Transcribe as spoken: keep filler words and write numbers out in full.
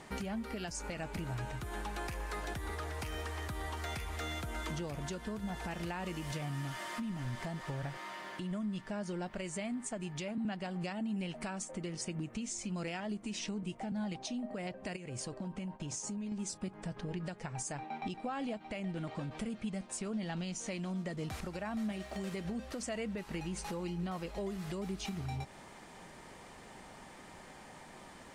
anche la sfera privata. Giorgio torna a parlare di Gemma, mi manca ancora. In ogni caso la presenza di Gemma Galgani nel cast del seguitissimo reality show di Canale cinque ha reso contentissimi gli spettatori da casa, i quali attendono con trepidazione la messa in onda del programma, il cui debutto sarebbe previsto o il nove o il dodici luglio.